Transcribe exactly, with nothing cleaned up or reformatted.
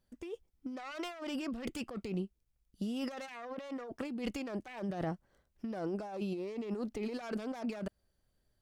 ನಾನೇ ಅವರಿಗೆ ಬಡ್ತಿ ಕೊಟ್ಟಿನಿ. ಈಗರೆ ಅವರೇ ನೌಕರಿ ಬಿಡ್ತೀನಂತ ಅಂದಾರ. ನಂಗ ಏನೇನು ತಿಳಿಲಾರ್ದಂಗ ಆಗ್ಯಾದ.